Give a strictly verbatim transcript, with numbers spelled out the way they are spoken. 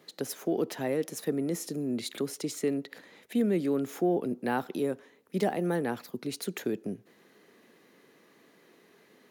das Vorurteil, dass Feministinnen nicht lustig sind, vier Millionen vor und nach ihr wieder einmal nachdrücklich zu töten.